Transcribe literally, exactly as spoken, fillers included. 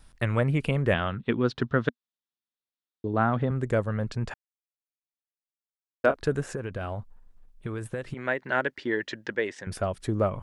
And when he came down, it was to prevent allow him the government and up to the citadel. It was that he might not appear to debase himself too low.